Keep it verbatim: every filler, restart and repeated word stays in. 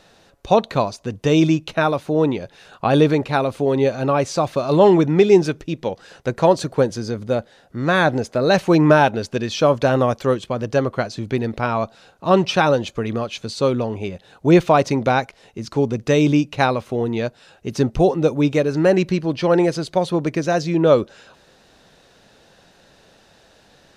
podcast, The Daily California. I live in California and I suffer, along with millions of people, the consequences of the madness, the left-wing madness that is shoved down our throats by the Democrats who've been in power, unchallenged pretty much for so long here. We're fighting back. It's called The Daily California. It's important that we get as many people joining us as possible because, as you know,